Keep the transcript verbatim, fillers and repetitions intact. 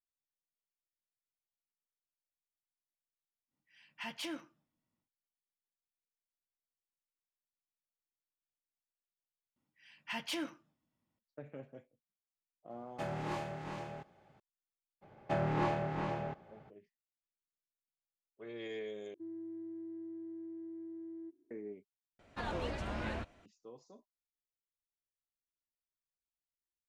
¡Hachú! ¡Hachú! Ah, ok. Pues eh, chistoso.